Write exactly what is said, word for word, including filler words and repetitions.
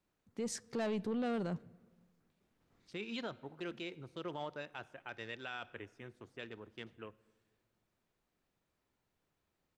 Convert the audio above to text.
de esclavitud, la verdad. Sí, y yo tampoco creo que nosotros vamos a, a tener la presión social de, por ejemplo,